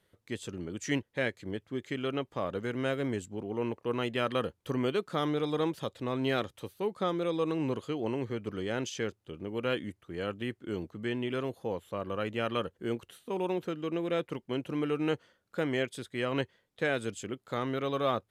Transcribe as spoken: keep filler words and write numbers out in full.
geçirilmek üçün häkimet wekillerine para bermäge mezbur bolanlyklaryny aýdýarlar. Türmede kameralarym satyn alynýar. Tutsaw kameralarynyň nyrhy onuň hödürleýän şertlerine görä üýtgýär diýip öňkü bennilerin howsarlar aýdýarlar. Öňkü tutsawlaryň sözlerine görä türkmen türmelerine kommersiýa ýagny täzirçilik kameralary